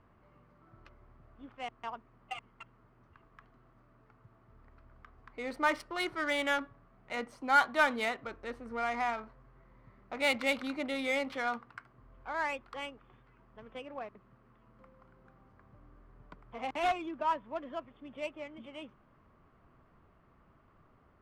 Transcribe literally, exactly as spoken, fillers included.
You failed. Here's my Spleef arena. It's not done yet, but this is what I have. Okay, Jake, you can do your intro. Alright, thanks. Let me take it away. Hey, you guys, what is up? It's me, Jake, here in today's